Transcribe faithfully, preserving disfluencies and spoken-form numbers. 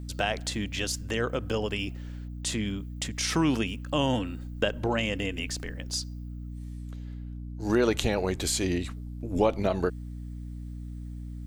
back to just their ability to to truly own that brand and the experience. Really can't wait to see what number